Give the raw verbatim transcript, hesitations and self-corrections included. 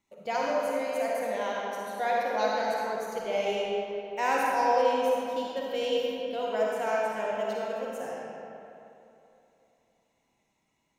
Download SiriusXM app, subscribe to Locked On Sports today. As always, keep the faith, go Red Sox, and I will catch you on the flip side.